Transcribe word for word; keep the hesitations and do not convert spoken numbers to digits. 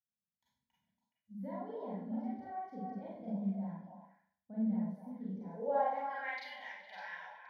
Zawiya matattara ce ta 'yan ɗariƙa wanda suke taruwa don gabatar da addu'a.